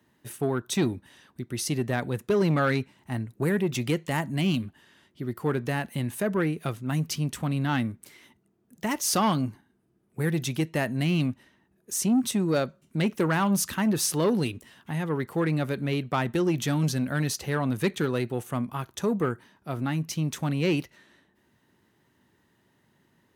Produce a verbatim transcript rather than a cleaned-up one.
four two. We preceded that with Billy Murray and Where Did You Get That Name? He recorded that in February of nineteen twenty-nine. That song, Where Did You Get That Name, seemed to uh, make the rounds kind of slowly. I have a recording of it made by Billy Jones and Ernest Hare on the Victor label from October of nineteen twenty-eight.